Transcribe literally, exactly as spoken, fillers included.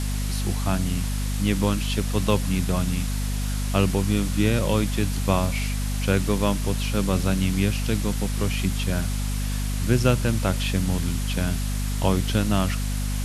słuchani, nie bądźcie podobni do nich, albowiem wie Ojciec wasz, czego wam potrzeba, zanim jeszcze go poprosicie. Wy zatem tak się módlcie: Ojcze nasz,